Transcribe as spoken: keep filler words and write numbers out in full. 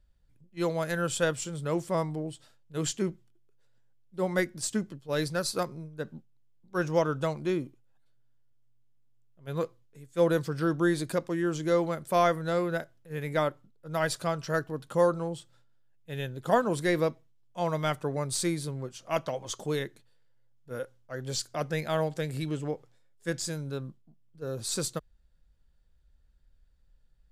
You don't want interceptions, no fumbles, no stupid. Don't make the stupid plays, and that's something that Bridgewater don't do. I mean, look, he filled in for Drew Brees a couple years ago, went five and oh, that, and he got a nice contract with the Cardinals. And then the Cardinals gave up on him after one season, which I thought was quick. But I just, I think, I don't think he was what fits in the the system.